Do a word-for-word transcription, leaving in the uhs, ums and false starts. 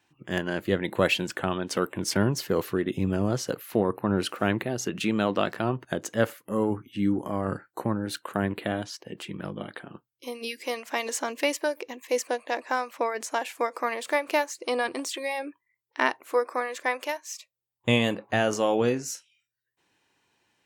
And uh, if you have any questions, comments, or concerns, feel free to email us at four corners crimecast at gmail dot com. That's F O U R corners crimecast at gmail dot com. And you can find us on Facebook at facebook.com forward slash Four Corners Crimecast and on Instagram at Four Corners Crimecast. And as always,